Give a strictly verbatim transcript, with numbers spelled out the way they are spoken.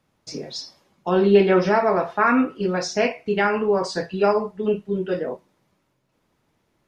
O li alleujava la fam i la set tirant-lo al sequiol d'un puntelló.